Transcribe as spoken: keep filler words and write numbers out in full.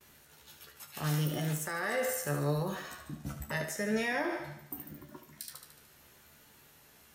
on the inside, so that's in there.